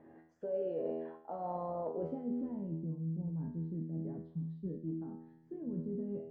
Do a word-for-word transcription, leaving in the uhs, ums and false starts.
所以呃，我现在在永波嘛，就是在比较城市的地方，所以我觉得